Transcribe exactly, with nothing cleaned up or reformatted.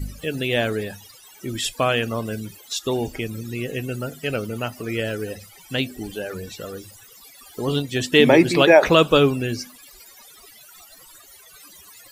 in the area who was spying on him, stalking in the in the you know in the Napoli area, Naples area. Sorry, it wasn't just him. Maybe it was like that... club owners.